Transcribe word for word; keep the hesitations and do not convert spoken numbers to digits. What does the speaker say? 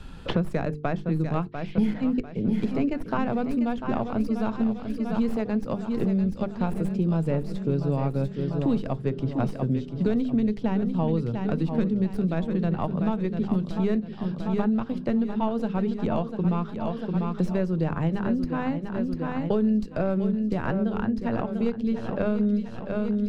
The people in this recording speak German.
Du hast ja als Beispiel gebracht. Ich denke, ich denke jetzt gerade aber zum Beispiel auch an so Sachen, hier ist ja ganz oft im Podcast das Thema Selbstfürsorge. Tue ich auch wirklich was für mich? Gönne ich mir eine kleine Pause? Also ich könnte mir zum Beispiel dann auch immer wirklich notieren, wann mache ich denn eine Pause? Habe ich die auch gemacht? Das wäre so der eine Anteil. Und ähm, der andere Anteil auch wirklich ähm,